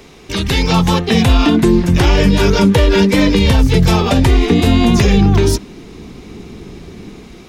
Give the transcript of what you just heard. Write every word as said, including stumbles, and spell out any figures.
Tutinga fotera, daima gambena geni Afrika wani.